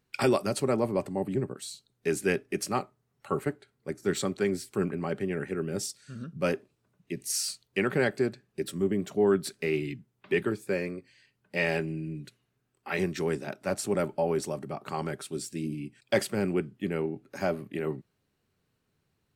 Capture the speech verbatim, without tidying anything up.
I love, that's what I love about the Marvel Universe, is that it's not perfect. Like there's some things, from, in my opinion, are hit or miss, mm-hmm. but it's interconnected. It's moving towards a bigger thing. And I enjoy that. That's what I've always loved about comics, was the X-Men would, you know, have, you know,